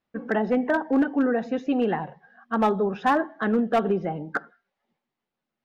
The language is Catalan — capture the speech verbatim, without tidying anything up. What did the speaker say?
Presenta una coloració similar, amb el dorsal en un to grisenc.